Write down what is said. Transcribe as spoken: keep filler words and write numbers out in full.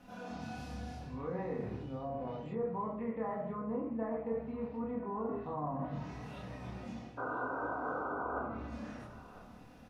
ये body type जो नहीं लाइट रहती है पूरी गोल। हाँ